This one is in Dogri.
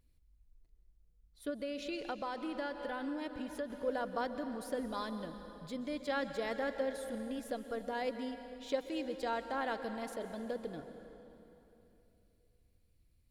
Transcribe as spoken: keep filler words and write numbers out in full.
स्वदेशी अबादी दा त्रानुए फीसद कोला बद्ध मुसलमान न, जिं'दे चा जैदातर सुन्नी संप्रदाय दी शफी विचारधारा कन्नै सरबंधत न।